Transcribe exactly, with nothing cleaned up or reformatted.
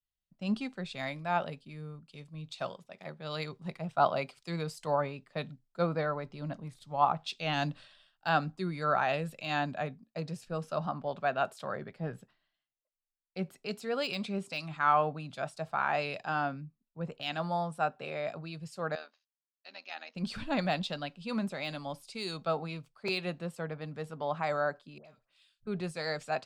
Thank you for sharing that. Like, you gave me chills. Like, I really like, I felt like through the story could go there with you and at least watch and um through your eyes. And I I just feel so humbled by that story because it's it's really interesting how we justify um with animals that they we've sort of, and again, I think you and I mentioned like humans are animals too, but we've created this sort of invisible hierarchy of who deserves that